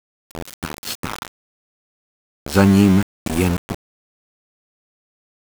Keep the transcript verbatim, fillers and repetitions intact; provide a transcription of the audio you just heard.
za ním jen